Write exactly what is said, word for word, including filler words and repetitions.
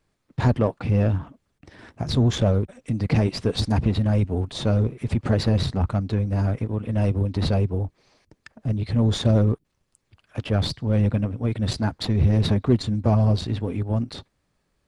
padlock here, that's also indicates that Snap is enabled. So if you press S like I'm doing now, it will enable and disable. And you can also adjust where you're going to where you're going to snap to here. So grids and bars is what you want.